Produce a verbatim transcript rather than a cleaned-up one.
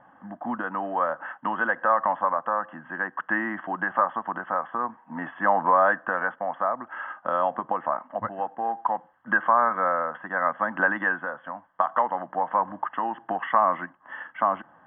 beaucoup de nos, euh, nos électeurs conservateurs qui diraient, écoutez, il faut défaire ça, il faut défaire ça, mais si on veut être responsable, euh, on ne peut pas le faire. On ne ouais. pourra pas comp- défaire euh, C quarante-cinq de la légalisation. Par contre, on va pouvoir faire beaucoup de choses pour changer. changer.